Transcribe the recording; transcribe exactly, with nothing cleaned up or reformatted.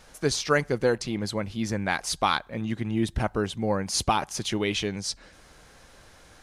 the strength of their team is when he's in that spot, and you can use Peppers more in spot situations.